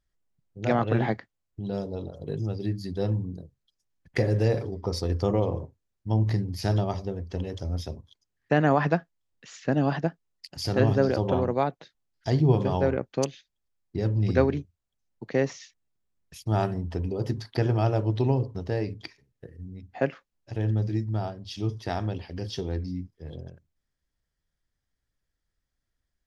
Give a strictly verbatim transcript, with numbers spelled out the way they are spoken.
لا جمع كل ريال. حاجة. لا لا لا، ريال مدريد زيدان كأداء وكسيطرة ممكن سنة واحدة من التلاتة مثلا. سنة واحدة. سنة واحدة. سنة ثلاثة واحدة دوري أبطال ورا طبعا. بعض. أيوة ما ثلاثة دوري هو. أبطال يا ابني ودوري وكاس. اسمعني، أنت دلوقتي بتتكلم على بطولات نتائج يعني. حلو. ريال مدريد مع انشيلوتي عمل حاجات شبه دي.